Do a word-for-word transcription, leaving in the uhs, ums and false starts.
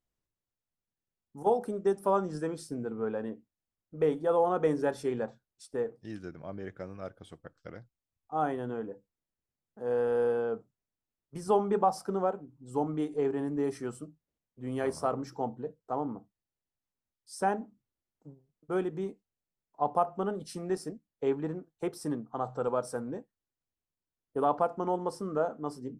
Walking Dead falan izlemişsindir böyle hani. Belki ya da ona benzer şeyler. İşte İzledim Amerika'nın Arka Sokakları. aynen öyle. Ee, Bir zombi baskını var. Zombi evreninde yaşıyorsun. Dünyayı Tamam. sarmış komple. Tamam mı? Sen böyle bir apartmanın içindesin. Evlerin hepsinin anahtarı var sende. Ya da apartman olmasın da nasıl diyeyim?